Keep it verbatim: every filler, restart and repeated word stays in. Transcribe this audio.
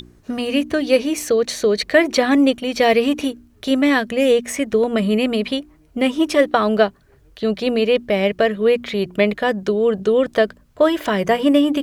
मेरी तो यही सोच सोचकर जान निकली जा रही थी कि मैं अगले एक से दो महीने में भी नहीं चल पाऊंगा, क्योंकि मेरे पैर पर हुए ट्रीटमेंट का दूर दूर तक कोई फायदा ही नहीं दिखता।